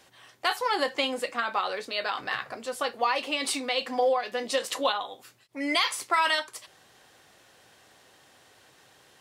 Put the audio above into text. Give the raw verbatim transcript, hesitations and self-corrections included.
That's one of the things that kind of bothers me about MAC. I'm just like, why can't you make more than just twelve? Next product.